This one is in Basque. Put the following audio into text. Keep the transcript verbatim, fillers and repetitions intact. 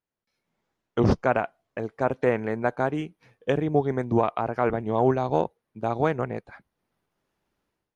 Euskara elkarteen lehendakari, herri mugimendua argal baino ahulago dagoen honetan.